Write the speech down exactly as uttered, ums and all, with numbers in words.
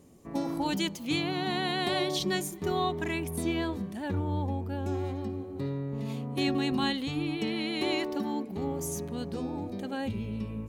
Уходит вечность добрых дел дорога, и мы молитву Господу творим.